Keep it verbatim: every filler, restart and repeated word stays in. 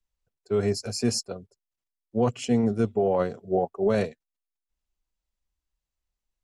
to his assistant, watching the boy walk away.